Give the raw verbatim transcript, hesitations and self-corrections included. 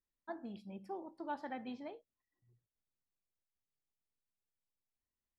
A Disney. Tu, tu gosta da Disney?